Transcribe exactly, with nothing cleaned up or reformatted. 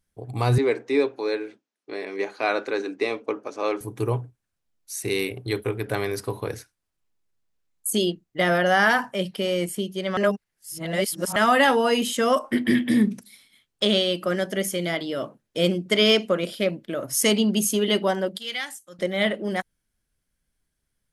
o más divertido poder eh, viajar a través del tiempo, el pasado, el futuro. Sí, yo creo que también escojo eso. Sí, la verdad es que sí, tiene más. Bueno, es- ahora voy yo eh, con otro escenario. Entre, por ejemplo, ser invisible cuando quieras o tener una